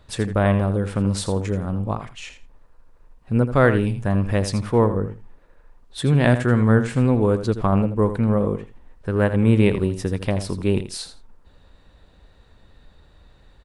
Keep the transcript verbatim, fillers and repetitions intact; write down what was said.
answered by another from the soldier on watch. And the party, then passing forward, soon after emerged from the woods upon the broken road that led immediately to the castle gates.